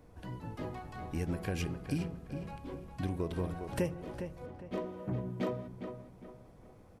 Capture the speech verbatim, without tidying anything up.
Jedna kaže i, druga odgovara te, te, te.